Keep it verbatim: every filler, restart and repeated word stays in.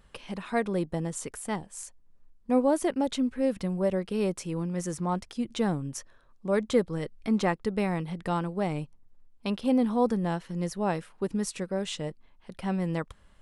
had hardly been a success, nor was it much improved in wit or gaiety when Missus Montacute Jones, Lord Giblet, and Jack De Baron had gone away, and Canon Holdenough and his wife, with Mister Groschut, had come in their